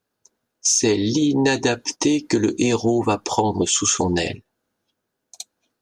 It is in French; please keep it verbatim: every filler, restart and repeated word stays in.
C'est l'inadapté que le héros va prendre sous son aile.